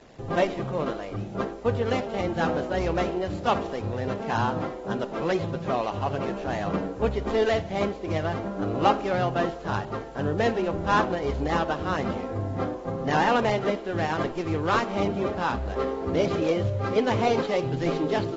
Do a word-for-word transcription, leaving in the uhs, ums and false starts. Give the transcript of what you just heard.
Face your corner, lady. Put your left hands up as though you're making a stop signal in a car and the police patrol are hot on your trail. Put your two left hands together and lock your elbows tight. And remember your partner is now behind you. Now Alaman left around and give your right hand to your partner. There she is, in the handshake position just